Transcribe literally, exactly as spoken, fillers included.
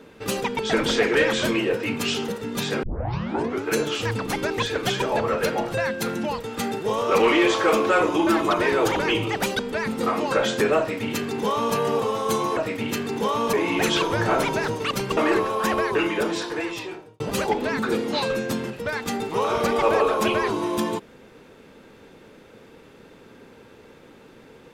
Sense grecs ni llatins, sense tres, sense obra de món. La volies cantar d'una manera humil, amb castedà diví. Veies el cant, el miraves créixer com un cremus. Cantava la nit.